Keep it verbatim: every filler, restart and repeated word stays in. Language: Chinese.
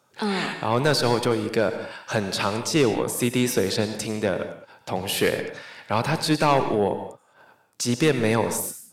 嗯，然后那时候就一个很常借我 C D 随身听的同学，然后他知道我即便没有